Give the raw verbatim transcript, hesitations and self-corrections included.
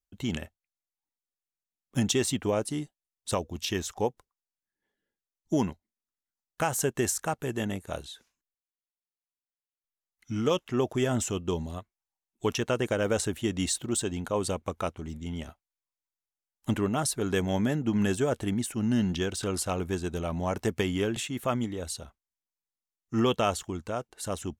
tine. În ce situații sau cu ce scop? unu. Ca să te scape de necaz. Lot locuia în Sodoma, o cetate care avea să fie distrusă din cauza păcatului din ea. Într-un astfel de moment, Dumnezeu a trimis un înger să-l salveze de la moarte pe el și familia sa. Lot a ascultat, s-a supus